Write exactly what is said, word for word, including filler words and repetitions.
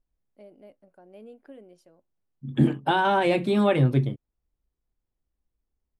え、ね、なんか寝に来るんでしょ？ああ、夜勤終わりの時に。